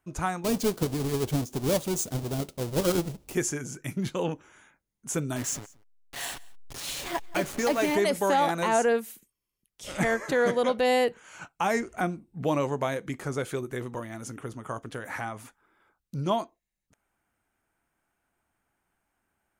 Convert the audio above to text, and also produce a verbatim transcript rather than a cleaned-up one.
Some time later, Cordelia returns to the office, and without a word, kisses Angel. It's a nice... I feel Again, like Paper it Boreanaz... felt out of character a little bit. I am won over by it because I feel that David Boreanaz and Charisma Carpenter have not...